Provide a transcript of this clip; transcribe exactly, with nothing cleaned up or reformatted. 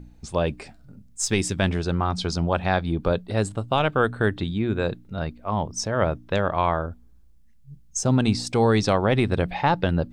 like Space Avengers and monsters and what have you, but has the thought ever occurred to you that, like, oh, Sarah, there are so many stories already that have happened that